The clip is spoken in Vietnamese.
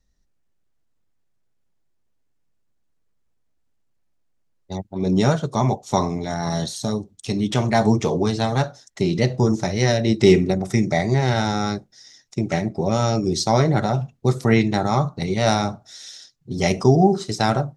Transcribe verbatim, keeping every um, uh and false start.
À, mình nhớ là có một phần là sau hình như trong đa vũ trụ hay sao đó, thì Deadpool phải ờ, đi tìm lại một phiên bản ờ, phiên bản của người sói nào đó, Wolverine nào đó để ờ, giải cứu hay sao đó.